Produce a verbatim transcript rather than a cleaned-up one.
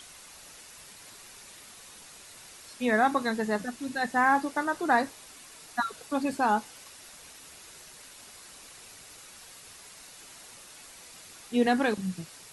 Sí, ¿verdad? Porque aunque sea esa fruta, esa azúcar natural, está procesada. Y una pregunta.